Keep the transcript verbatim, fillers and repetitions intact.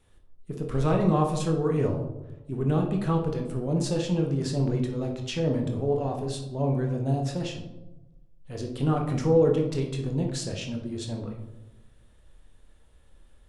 If the presiding officer were ill, it would not be competent for one session of the Assembly to elect a chairman to hold office longer than that session, as it cannot control or dictate to the next session of the Assembly.